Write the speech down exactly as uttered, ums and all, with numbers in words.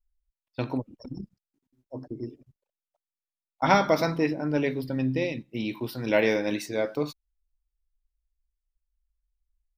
Son como... Ok. Ajá, pasantes, ándale justamente, y justo en el área de análisis de datos.